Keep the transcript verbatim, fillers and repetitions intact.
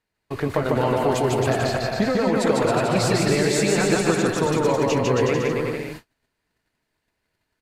Confront the law enforcement pass. You don't know what's going on. He's sitting there, seeing how this person's throwing garbage and burning.